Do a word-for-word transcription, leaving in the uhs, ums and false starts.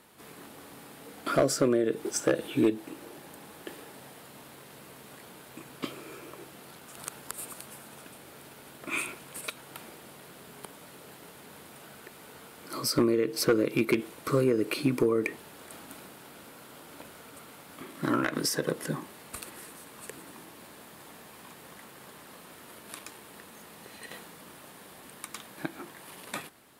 I also made it so that you could also made it so that you could play the keyboard. I don't have it set up though.